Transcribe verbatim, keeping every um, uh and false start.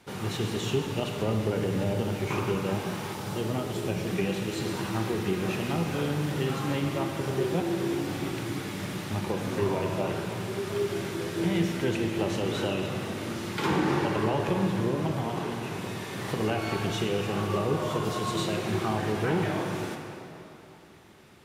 This is the soup, that's brown bread in there, I don't know if you should do that. They run out of special beer, so this is the Hamburg beer, which now um, is named after the river. And I caught free Wi-Fi. It's Grizzly Plus outside. But the welcomes, Roman Harvard. To the left you can see us running low, so this is the second Harbour Road.